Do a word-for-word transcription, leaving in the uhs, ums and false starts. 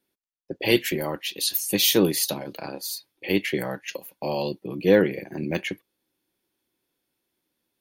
The Patriarch is officially styled as "Patriarch of all Bulgaria and Metropolis".